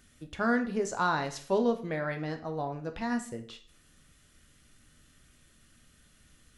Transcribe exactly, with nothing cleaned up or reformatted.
He turned his eyes full of merriment along the passage.